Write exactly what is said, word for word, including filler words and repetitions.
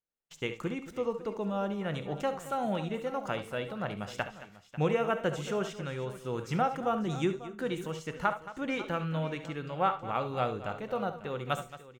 してクリプトドットコム アリーナにお客さんを入れての開催となりました。盛り上がった授賞式の様子を字幕版でゆっくりそしてたっぷり堪能できるのはワウワウだけとなっております。